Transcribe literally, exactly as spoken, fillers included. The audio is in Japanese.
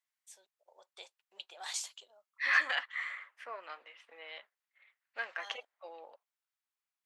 ずっと追って見てましたけど。そうなんですね。なんかはい。結構